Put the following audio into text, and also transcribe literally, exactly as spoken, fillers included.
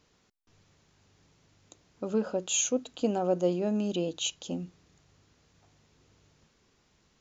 выход шутки на водоеме речки